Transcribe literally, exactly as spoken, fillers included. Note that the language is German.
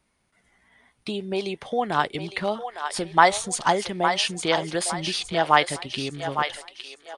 Die Melipona-Imker sind meistens alte Menschen, deren Wissen nicht mehr weitergegeben wird.